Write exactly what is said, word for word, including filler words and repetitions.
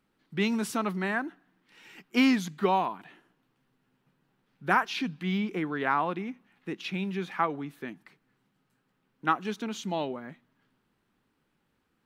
being the Son of Man, is God. That should be a reality that changes how we think. Not just in a small way,